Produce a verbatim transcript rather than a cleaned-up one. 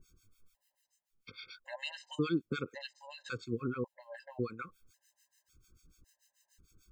También el fútbol, el fútbol se vuelve bueno.